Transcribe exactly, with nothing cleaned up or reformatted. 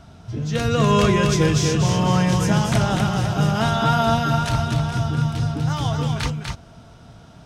جلوی چشمای